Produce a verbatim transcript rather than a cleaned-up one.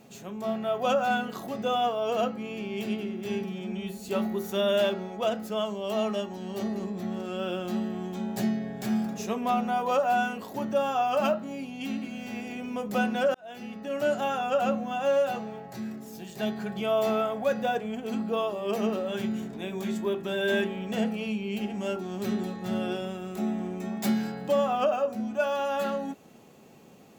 چمن و خدا بینی سیاه خسم و تارم چمن و خدا بیم بنا ایدر آوام سجده کردیا و درگای نویش و بین ایمم باورم